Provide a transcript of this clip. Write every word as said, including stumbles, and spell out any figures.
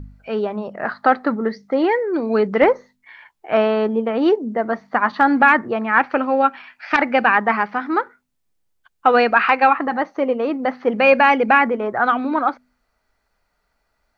يعني اخترت بلوستين ودرس آه للعيد ده، بس عشان بعد يعني عارفة اللي هو خارجة بعدها، فاهمة؟ هو يبقى حاجة واحدة بس للعيد، بس الباقي بقى اللي بعد العيد. انا عموما اصلا